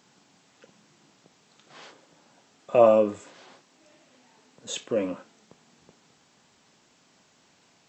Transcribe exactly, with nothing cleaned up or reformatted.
of the spring.